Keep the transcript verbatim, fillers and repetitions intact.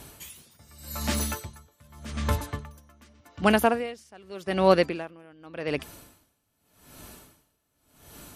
Buenas tardes, saludos de nuevo de Pilar Nuero en nombre del equipo.